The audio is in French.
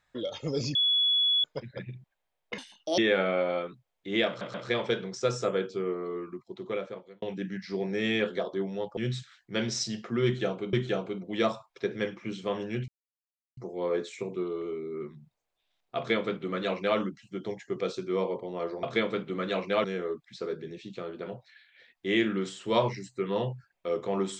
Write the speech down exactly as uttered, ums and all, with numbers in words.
Là, vas-y. Et, euh, et après, après, en fait, donc ça, ça va être euh, le protocole à faire vraiment en début de journée, regarder au moins trente minutes, même s'il pleut et qu'il y a un peu de, qu'il y a un peu de brouillard, peut-être même plus vingt minutes pour euh, être sûr de. Après, en fait, de manière générale, le plus de temps que tu peux passer dehors pendant la journée. Après, en fait, de manière générale, euh, plus ça va être bénéfique, hein, évidemment. Et le soir, justement, euh, quand le